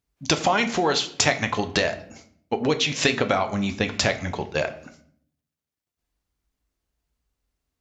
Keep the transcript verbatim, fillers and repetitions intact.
define for us technical debt. What you think about when you think technical debt?